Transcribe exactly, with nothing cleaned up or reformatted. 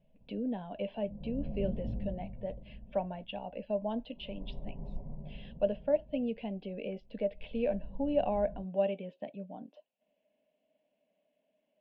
do now if I do feel disconnected from my job, if I want to change things? Well, the first thing you can do is to get clear on who you are and what it is that you want.